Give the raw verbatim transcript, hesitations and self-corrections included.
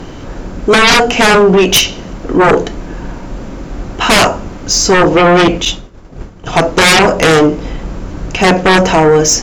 Lower Cambridge Road, Parc Sovereign Hotel and Keppel Towers.